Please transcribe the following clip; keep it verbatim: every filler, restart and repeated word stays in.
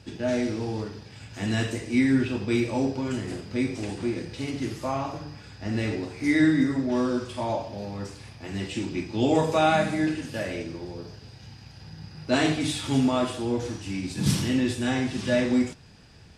today, Lord, and that the ears will be open and the people will be attentive, Father, and they will hear your word taught, Lord, and that you'll be glorified here today, Lord. Thank you so much, Lord, for Jesus. And in his name today we